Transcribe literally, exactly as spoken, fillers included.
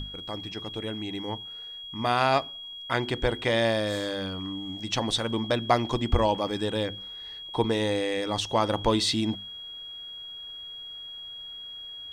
per tanti giocatori al minimo, ma anche perché diciamo sarebbe un bel banco di prova vedere come la squadra poi si